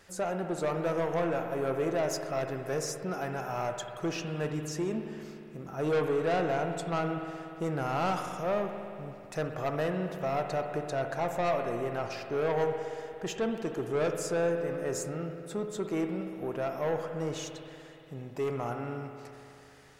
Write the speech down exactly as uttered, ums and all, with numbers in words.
Das eine besondere Rolle. Ayurveda ist gerade im Westen eine Art Küchenmedizin. Im Ayurveda lernt man je nach äh, Temperament, Vata, Pitta, Kapha oder je nach Störung bestimmte Gewürze dem Essen zuzugeben oder auch nicht, indem man